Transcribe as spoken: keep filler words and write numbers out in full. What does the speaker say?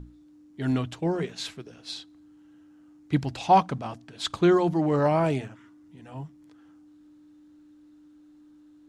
You're notorious for this. People talk about this. Clear over where I am, you know.